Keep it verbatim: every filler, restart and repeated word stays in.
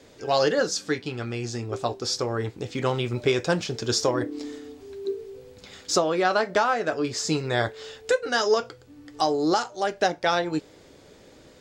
while it is freaking amazing without the story, if you don't even pay attention to the story. So yeah, that guy that we've seen there, didn't that look a lot like that guy we...